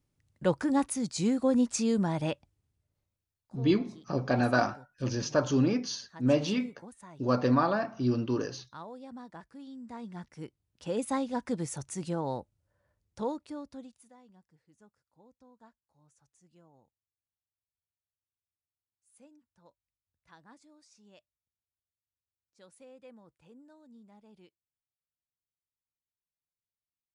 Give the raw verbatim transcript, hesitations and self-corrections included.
ろくがつじゅうごにち生まれ。Viu al Canadà, els Estats Units, Mèxic, Guatemala i Honduras. 青山学院大学経済学部卒業。東京都立大学附属高等学校卒業。遷都多賀城市へ。女性でも天皇になれる。